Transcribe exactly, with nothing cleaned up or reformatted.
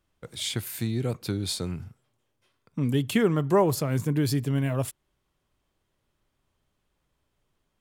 tjugofyra tusen. Mm, det är kul med bro science när du sitter med en jävla f-